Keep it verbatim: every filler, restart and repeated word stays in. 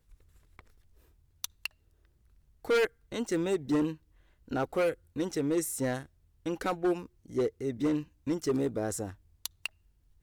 Kor nkyɛmu ebien na kor nkyɛmu esia nka bom yɛ ebien nkyɛmu ebiasa.